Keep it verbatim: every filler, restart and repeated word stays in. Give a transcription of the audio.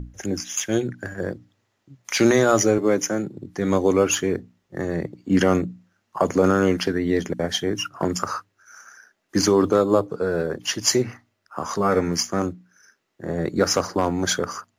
üçün Güney Azərbaycan demək olar ki, İran adlanan ölkədə yerləşir. Ancaq biz orada lap kiçik haqlarımızdan yasaqlanmışıq.